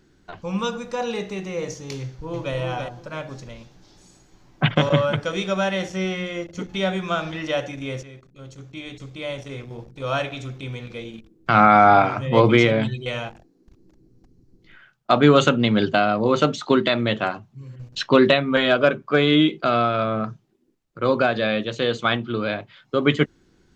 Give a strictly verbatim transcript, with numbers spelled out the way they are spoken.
Homework भी कर लेते थे ऐसे, हो गया, इतना कुछ नहीं। और कभी कभार ऐसे छुट्टियां भी मा- मिल जाती थी, ऐसे छुट्टी छुट्टियां ऐसे, वो त्योहार की छुट्टी मिल गई, हाँ वो भी वेकेशन है। मिल गया। अभी वो सब नहीं मिलता, वो सब स्कूल टाइम में था। हम्म, स्कूल टाइम में अगर कोई अ, रोग आ जाए जैसे स्वाइन फ्लू है, तो भी